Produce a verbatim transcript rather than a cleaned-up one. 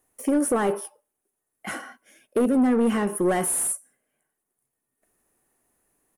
feels like even though we have less